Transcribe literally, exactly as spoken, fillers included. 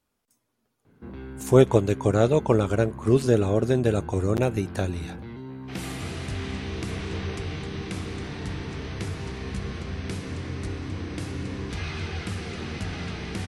Fue condecorado con la Gran Cruz de la Orden de la Corona de Italia.